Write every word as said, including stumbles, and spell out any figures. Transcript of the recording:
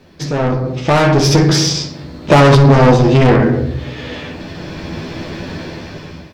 Uh, five to six thousand dollars a year.